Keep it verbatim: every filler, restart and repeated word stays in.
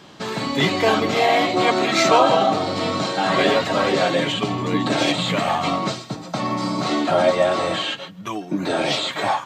Ты ко мне не пришел, а я твоя лишь дурочка, твоя лишь дурочка.